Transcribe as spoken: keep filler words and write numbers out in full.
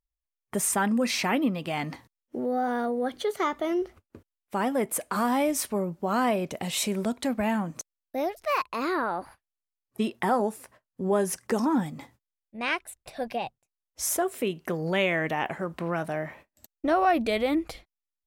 The sun was shining again. Whoa, what just happened? Violet's eyes were wide as she looked around. Where's the elf? The elf was gone. Max took it. Sophie glared at her brother. No, I didn't.